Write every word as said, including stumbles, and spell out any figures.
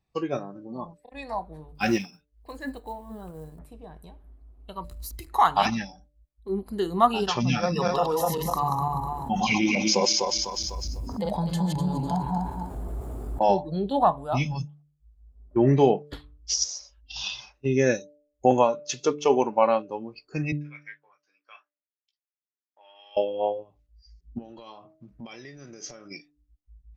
소리가 나는구나. 어, 소리 나고. 아니야. 콘센트 꺼보면은 티비 아니야? 약간 스피커 아니야? 아니야. 음, 근데 음악이랑 관련이 없다고 했으니까. 음악이 없어, 없어, 없어, 없어. 근데 광청 용도가. 어. 그 용도가 뭐야? 이거 용도. 이게 뭔가 직접적으로 말하면 너무 큰 힌트가 될 것 같으니까. 어, 뭔가 말리는 데 사용해.